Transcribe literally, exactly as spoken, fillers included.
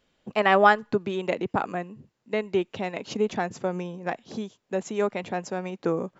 and I want to be in that department then they can actually transfer me like he the C E O can transfer me to